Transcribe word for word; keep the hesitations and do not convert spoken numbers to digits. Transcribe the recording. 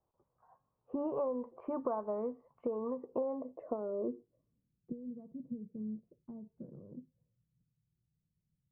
He and two brothers, James and Charles, gained reputations as journalists.